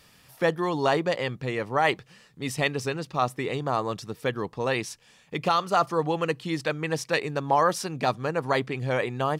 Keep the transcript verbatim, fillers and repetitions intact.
Federal Labor M P of rape. Miz Henderson has passed the email on to the federal police. It comes after a woman accused a minister in the Morrison government of raping her in nineteen